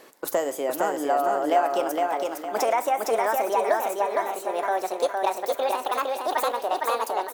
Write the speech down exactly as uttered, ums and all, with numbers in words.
Ustedes deciden, ¿no? Lo leo aquí en los comentarios. Muchas gracias. Muchas gracias. El día de hoy, el día de hoy, yo soy Kip. Gracias, Kip. Gracias a este canal. Y pues,